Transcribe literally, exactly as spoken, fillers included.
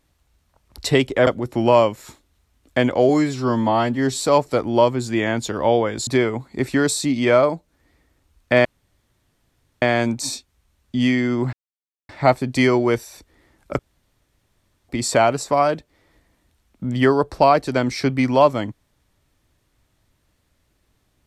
take it with love. And always remind yourself that love is the answer, always. Do. If you're a C E O and, and you have to deal with a be satisfied, your reply to them should be loving.